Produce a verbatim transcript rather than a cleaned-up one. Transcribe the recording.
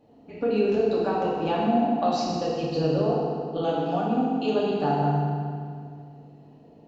Aquest període tocava el piano, el sintetitzador, l'harmònium i la guitarra.